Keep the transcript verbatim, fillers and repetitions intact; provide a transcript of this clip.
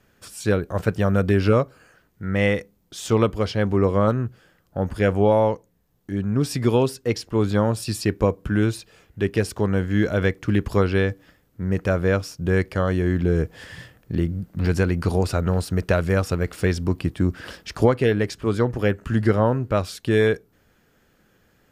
En fait, il y en a déjà, mais sur le prochain bull run, on pourrait voir une aussi grosse explosion, si c'est pas plus, de qu'est-ce qu'on a vu avec tous les projets métaverse de quand il y a eu le, les, je veux dire, les grosses annonces métaverse avec Facebook et tout. Je crois que l'explosion pourrait être plus grande parce que